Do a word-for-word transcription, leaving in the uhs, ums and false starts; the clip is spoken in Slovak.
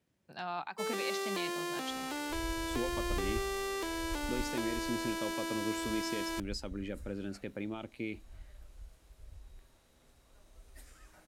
uh, ako keby ešte nejednoznačný. Sú opatrní. Do istej miery si myslím, že tá opatrnosť už súvisí aj s tým, že sa blížia prezidentské primárky.